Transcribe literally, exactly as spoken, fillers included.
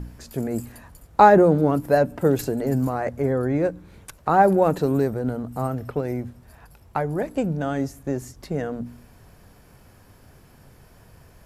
to me, I don't want that person in my area. I want to live in an enclave. I recognize this, Tim,